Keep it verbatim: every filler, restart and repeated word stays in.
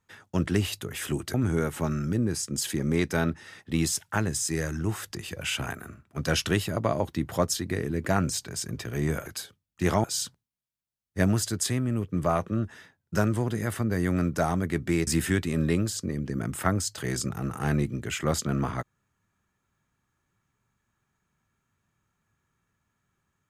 und Licht durchflutet. Die Umhöhe von mindestens vier Metern ließ alles sehr luftig erscheinen, unterstrich aber auch die protzige Eleganz des Interieurs. Die Raus. Er musste zehn Minuten warten, dann wurde er von der jungen Dame gebeten. Sie führte ihn links neben dem Empfangstresen an einigen geschlossenen Mahagony.